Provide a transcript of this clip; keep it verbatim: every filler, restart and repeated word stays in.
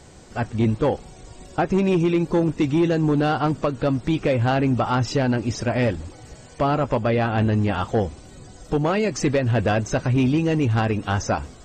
at ginto. At hinihiling kong tigilan mo na ang pagkampi kay Haring Baasya ng Israel, para pabayaan na niya ako. Pumayag si Ben-Hadad sa kahilingan ni Haring Asa.